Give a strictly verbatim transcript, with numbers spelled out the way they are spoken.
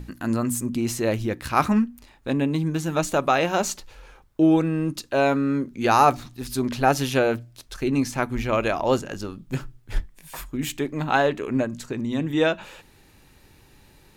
Ansonsten gehst du ja hier krachen, wenn du nicht ein bisschen was dabei hast. Und ähm, ja, so ein klassischer Trainingstag, wie schaut der aus? Also wir frühstücken halt und dann trainieren wir.